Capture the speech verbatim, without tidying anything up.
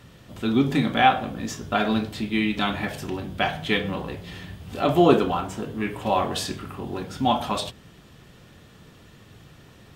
The good thing about them is that they link to you, you don't have to link back generally. Avoid the ones that require reciprocal links. Might cost you